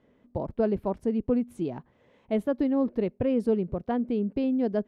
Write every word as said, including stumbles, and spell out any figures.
supporto alle forze di polizia. È stato inoltre preso l'importante impegno ad